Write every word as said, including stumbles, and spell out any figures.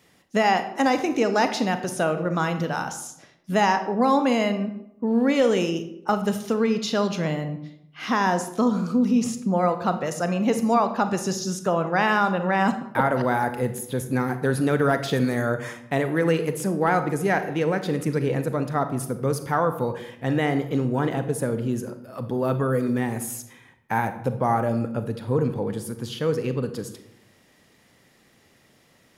that, and I think the election episode reminded us that Roman really, of the three children, has the least moral compass. I mean, his moral compass is just going round and round. Out of whack. It's just not, there's no direction there. And it really, it's so wild because, yeah, the election, it seems like he ends up on top. He's the most powerful. And then in one episode, he's a, a blubbering mess at the bottom of the totem pole, which is that the show is able to just